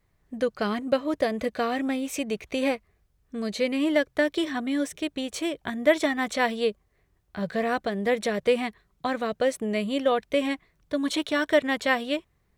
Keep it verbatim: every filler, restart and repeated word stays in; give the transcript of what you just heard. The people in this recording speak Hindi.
दुकान बहुत अंधकारमयी सी दिखती है। मुझे नहीं लगता कि हमें उसके पीछे अंदर जाना चाहिए। अगर आप अंदर जाते हैं और वापस नहीं लौटते हैं तो मुझे क्या करना चाहिए?